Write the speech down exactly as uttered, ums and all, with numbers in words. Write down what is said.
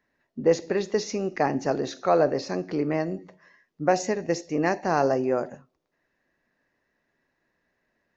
Després de cinc anys a l'escola de Sant Climent, va ser destinat a Alaior.